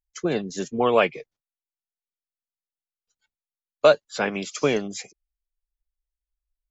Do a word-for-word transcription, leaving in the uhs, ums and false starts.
twins is more like it. But Siamese twins